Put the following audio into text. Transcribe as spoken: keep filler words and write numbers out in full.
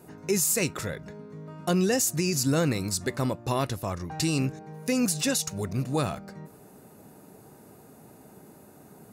is sacred. Unless these learnings become a part of our routine, things just wouldn't work.